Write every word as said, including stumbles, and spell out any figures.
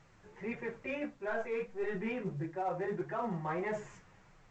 three fifty plus eight will be become will become minus